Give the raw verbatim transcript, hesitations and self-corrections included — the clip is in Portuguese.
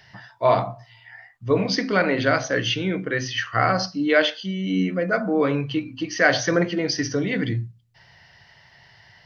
Ó, vamos se planejar certinho para esse churrasco e acho que vai dar boa, hein? O que, que, que você acha? Semana que vem vocês estão livres?